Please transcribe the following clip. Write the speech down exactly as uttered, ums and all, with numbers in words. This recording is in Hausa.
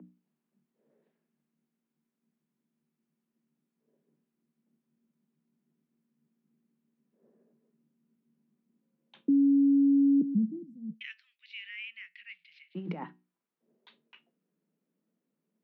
Akan kujera yana karanta jarida.